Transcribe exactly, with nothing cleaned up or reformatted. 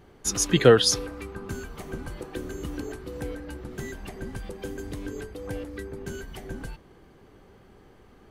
speakers.